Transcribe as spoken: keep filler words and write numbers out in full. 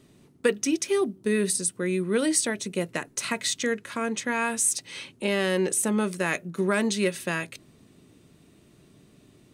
But Detail Boost is where you really start to get that textured contrast and some of that grungy effect.